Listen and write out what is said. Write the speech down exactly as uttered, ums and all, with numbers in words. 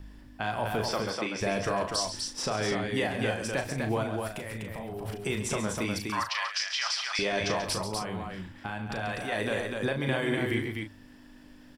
Uh, off of some of these airdrops. So yeah, yeah, yeah it's definitely worth getting involved in some of these projects just for the airdrops alone. And uh, yeah, let me know if you